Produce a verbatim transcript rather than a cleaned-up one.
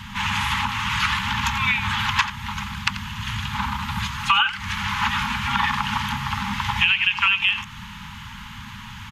Fun? And I'm gonna try and get